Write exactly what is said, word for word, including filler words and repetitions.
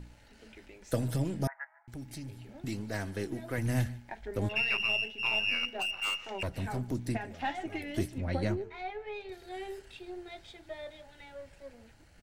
Tổng thống Putin điện đàm về Ukraine. Tổng và Tổng thống Putin tuyệt ngoại giao.